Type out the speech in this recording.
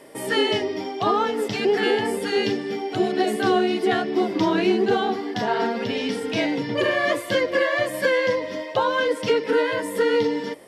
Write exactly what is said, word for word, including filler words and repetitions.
Syn, pańskie kresy, tutaj stoi dziad Bóg moich dom, tak bliskie. Kresy, kresy, pańskie kresy.